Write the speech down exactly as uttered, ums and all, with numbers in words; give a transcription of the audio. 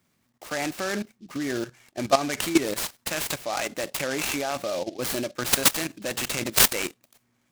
Cranford, Greer, and Bambakides testified that Terri Schiavo was in a persistent vegetative state.